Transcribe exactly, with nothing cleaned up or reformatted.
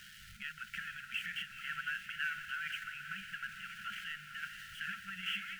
Yeah, but COVID restrictions, we haven't, we don't actually meet them at the one percent. So hopefully this year